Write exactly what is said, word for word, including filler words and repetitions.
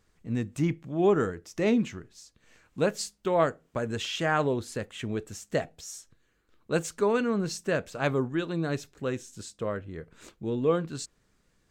in the deep water. It's dangerous. Let's start by the shallow section with the steps. Let's go in on the steps. I have a really nice place to start here. We'll learn to